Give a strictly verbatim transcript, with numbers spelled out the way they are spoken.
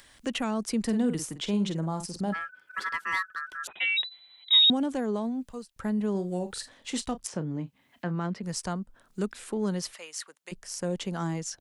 The child seemed to notice the change in the master's manner. One of their long postprandial walks, she stopped suddenly, and mounting a stump, looked full in his face with big, searching eyes.